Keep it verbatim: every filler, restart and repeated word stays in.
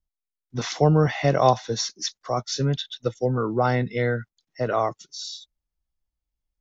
The former head office is proximate to the former Ryanair head office.